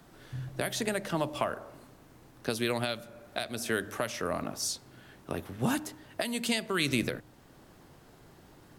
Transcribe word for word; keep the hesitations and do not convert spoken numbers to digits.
they're actually going to come apart because we don't have atmospheric pressure on us. You're like, what? And you can't breathe either.